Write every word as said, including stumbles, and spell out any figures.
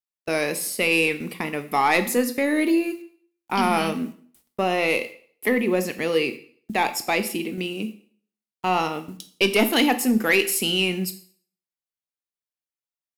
the same kind of vibes as Verity. Um, mm-hmm. But Verity wasn't really that spicy to me. Um, it definitely had some great scenes.